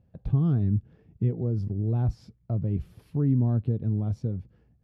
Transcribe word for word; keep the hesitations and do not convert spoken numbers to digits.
time, it was less of a free market and less of